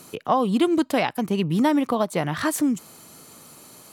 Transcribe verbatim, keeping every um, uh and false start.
어, 이름부터 약간 되게 미남일 것 같지 않아요? 하승준.